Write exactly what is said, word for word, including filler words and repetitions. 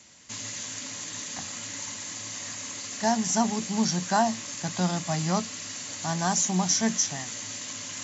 как зовут мужика который поет она сумасшедшая